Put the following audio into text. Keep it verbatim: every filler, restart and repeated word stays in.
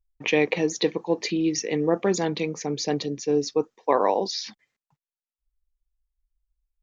logic has difficulties in representing some sentences with plurals.